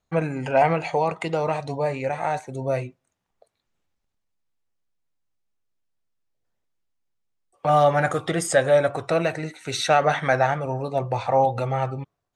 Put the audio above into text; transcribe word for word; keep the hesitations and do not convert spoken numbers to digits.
عمل عمل حوار كده وراح دبي، راح قاعد في دبي. اه، ما انا كنت لسه جاي لك، كنت اقول لك ليك في الشعب احمد عامر ورضا البحراوي والجماعه دول.